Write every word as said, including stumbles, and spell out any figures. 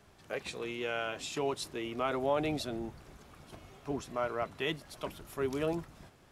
Actually uh, shorts the motor windings and pulls the motor up dead, stops it freewheeling.